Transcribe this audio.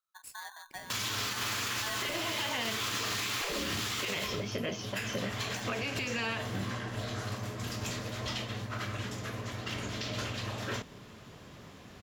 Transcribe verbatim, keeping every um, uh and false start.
是的，是的，是的，是的，我就觉得。